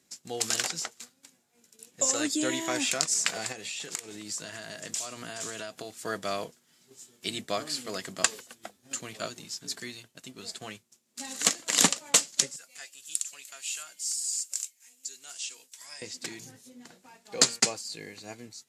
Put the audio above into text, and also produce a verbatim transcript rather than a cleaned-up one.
Mole Menaces. It's oh, like yeah. thirty-five shots. I had a shitload of these. I, had, I bought them at Red Apple for about eighty bucks for like about twenty-five of these. That's crazy. I think it was twenty. Picks up packing heat, twenty-five shots. Did not show a price, dude. Ghostbusters. I haven't